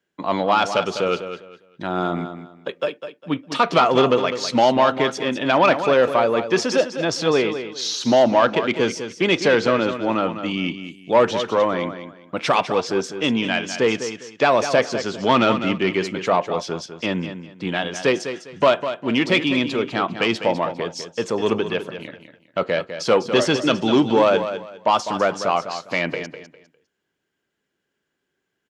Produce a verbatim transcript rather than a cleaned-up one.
on the last, on the last episode, episode, um, like, like, like we, we talked about a little bit like small markets, and, and I want to clarify, like this isn't necessarily a small market because Phoenix, Arizona is one of the largest growing metropolises in the United States. Dallas, Texas is one of the biggest metropolises in the United States. But when you're taking into account baseball markets, it's a little bit different here. Okay, so this isn't a blue blood Boston Red Sox fan base.